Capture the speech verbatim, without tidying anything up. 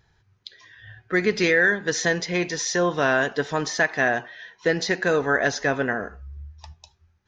Brigadier Vicente da Silva da Fonseca then took over as governor.